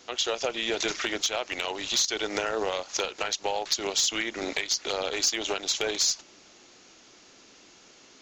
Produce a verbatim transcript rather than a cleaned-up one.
Youngster, I thought he uh, did a pretty good job. You know, he, he stood in there, uh, that nice ball to a Swede when A C, uh, A C was right in his face.